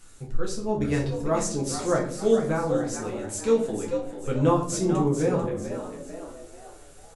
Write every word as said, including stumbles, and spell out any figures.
Percival began to thrust and strike full valorously and skillfully, but naught seemed to avail him.